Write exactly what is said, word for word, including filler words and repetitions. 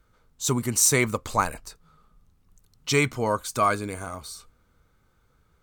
so we can save the planet. Jay Porks dies in your house.